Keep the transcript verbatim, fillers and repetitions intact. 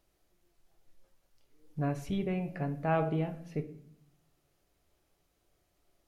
Nacida en Cantabria, se